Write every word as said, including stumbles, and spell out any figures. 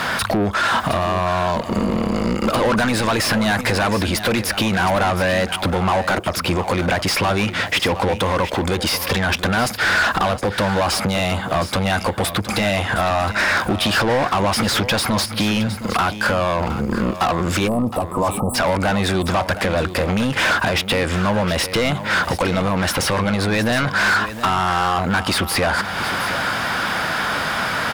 Organizovali sa nejaké závody historicky na Orave, to bol Malokarpatský v okolí Bratislavy, ešte okolo toho roku dvetisíctrinásť štrnásť, ale potom vlastne to nejako postupne utichlo a vlastne v súčasnosti, ak viem, tak vlastne sa organizujú dva také veľké my a ešte v Novom Meste, okolí Nového Mesta sa organizuje jeden a na Kysuciach.